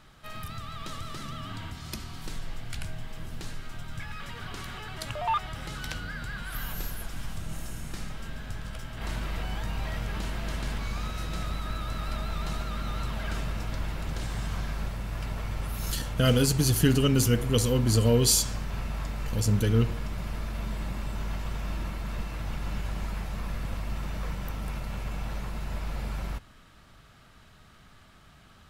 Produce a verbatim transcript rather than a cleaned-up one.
Ja, da ist ein bisschen viel drin, deswegen guckt das auch ein bisschen raus. Aus dem Deckel.